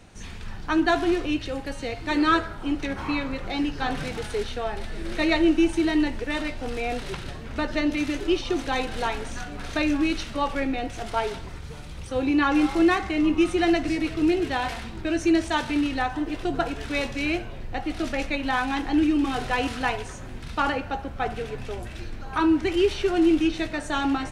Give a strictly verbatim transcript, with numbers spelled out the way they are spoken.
Ang W H O kasi cannot interfere with any country decision. Kaya hindi sila nagre-recommend, but then they will issue guidelines by which governments abide. So linawin po natin, hindi sila nagre-recommenda, pero sinasabi nila kung ito ba ipwede at ito ba kailangan, ano yung mga guidelines para ipatupad yung ito. Um, the issue, hindi siya kasama